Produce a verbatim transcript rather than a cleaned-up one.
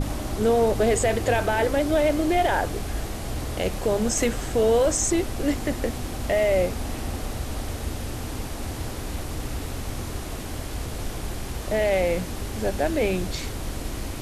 não recebe trabalho, mas não é remunerado. É como se fosse. É, é, exatamente.